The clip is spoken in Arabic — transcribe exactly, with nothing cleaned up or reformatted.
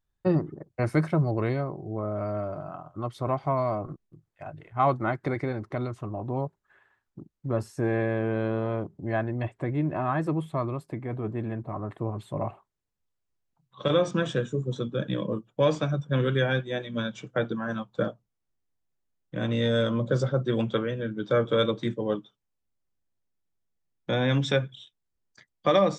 هي فكرة مغرية، وأنا بصراحة يعني هقعد معاك كده كده نتكلم في الموضوع. بس آه، يعني محتاجين، أنا عايز أبص على دراسة الجدوى دي اللي أنت عملتوها الصراحة. خلاص ماشي، هشوفه صدقني واقول هو اصلا حتى كان بيقول لي عادي يعني ما تشوف حد معانا وبتاع. يعني آه، ما كذا حد يبقوا متابعين البتاع بتبقى لطيفة برضه. فيا مسهل. خلاص.